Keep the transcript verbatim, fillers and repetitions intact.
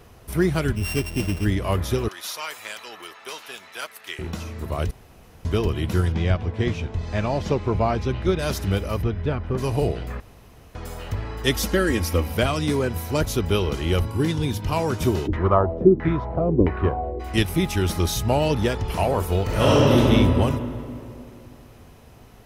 three hundred sixty degree auxiliary side handle with built-in depth gauge provides stability during the application and also provides a good estimate of the depth of the hole. Experience the value and flexibility of Greenlee's power tools with our two-piece combo kit. It features the small yet powerful L E D one